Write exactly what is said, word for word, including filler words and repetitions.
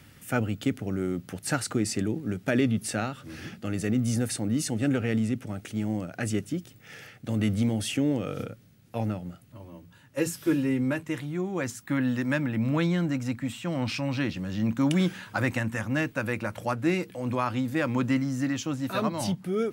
fabriqué pour, le, pour Tsarskoe Selo, le palais du tsar, mmh. dans les années mille neuf cent dix. On vient de le réaliser pour un client asiatique, dans des dimensions euh, hors normes. Hors normes. Est-ce que les matériaux, est-ce que les, même les moyens d'exécution ont changé? J'imagine que oui. Avec Internet, avec la trois D, on doit arriver à modéliser les choses différemment. Un petit peu.